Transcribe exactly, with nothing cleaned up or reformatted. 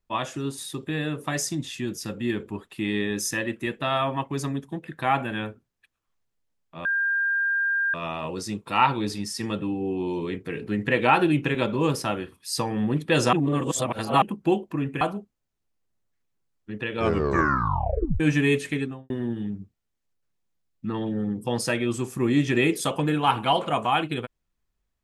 Eu acho super faz sentido, sabia? Porque C L T tá uma coisa muito complicada, né? Ah, os encargos em cima do, empre- do empregado e do empregador, sabe? São muito pesados, muito pouco para o empregado, o empregador tem os direitos que ele não, não consegue usufruir direito, só quando ele largar o trabalho que ele